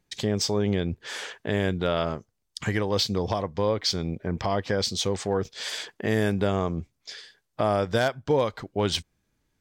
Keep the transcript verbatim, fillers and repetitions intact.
canceling, and and uh, I get to listen to a lot of books and, and podcasts and so forth. And um, uh, that book was